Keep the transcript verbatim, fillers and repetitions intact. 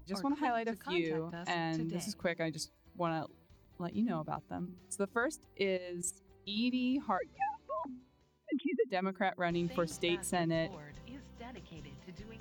I just want to highlight a few, and today. This is quick. I just want to let you know about them. So the first is Edie Hardcastle. She's a Democrat running Faith for state Senate. Is dedicated to doing